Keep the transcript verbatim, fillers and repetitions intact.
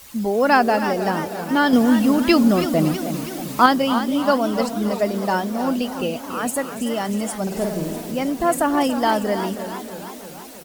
Bore ಆದಾಗಲೆಲ್ಲ ನಾನು YouTube ನೋಡ್ತೇನೆ. ಆದರೆ ಈಗ ಒಂದಷ್ಟು ದಿನಗಳಿಂದ ನೋಡಲಿಕ್ಕೆ ಆಸಕ್ತಿ ಅನ್ನಿಸುವಂಥದ್ದು ಎಂಥ ಸಹ ಇಲ್ಲ ಅದರಲ್ಲಿ.